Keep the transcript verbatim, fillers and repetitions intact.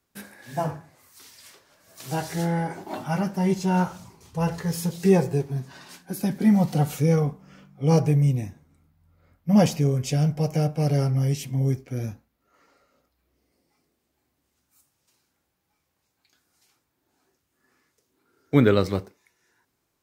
Da. Dacă arăt aici, parcă se pierde. Ăsta e primul trofeu luat de mine. Nu mai știu în ce an, poate apare anul aici, mă uit pe... Unde l-ați luat?